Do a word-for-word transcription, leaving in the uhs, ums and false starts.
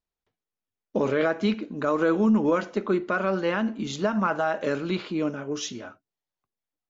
Horregatik, gaur egun uharteko iparraldean islama da erlijio nagusia.